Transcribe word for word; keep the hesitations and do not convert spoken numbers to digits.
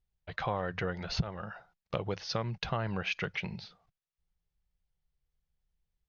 by car during the summer, but with some time restrictions.